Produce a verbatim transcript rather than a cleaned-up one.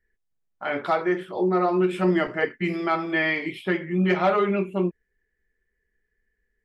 Yani kardeş onlar anlaşamıyor pek bilmem ne. İşte çünkü her oyunun sonunda